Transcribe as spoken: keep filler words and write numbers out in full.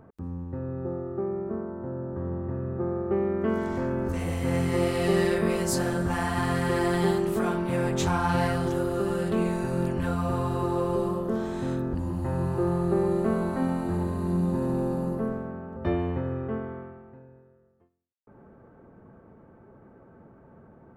There is a land from your childhood, you know. Ooh.